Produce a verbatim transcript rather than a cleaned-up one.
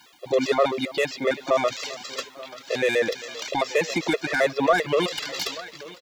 doze aula de quinhentos e cinquenta farmácia. Como cento e cinquenta reais uma irmã.